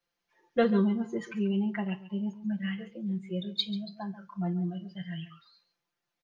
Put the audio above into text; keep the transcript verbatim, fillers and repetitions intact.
Los números se escriben en caracteres numerales financieros chinos tanto como en números arábigos.